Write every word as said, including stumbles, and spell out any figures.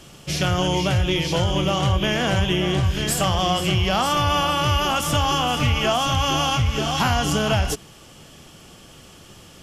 شو علی مولام علی ساقیا ساقیا حضرت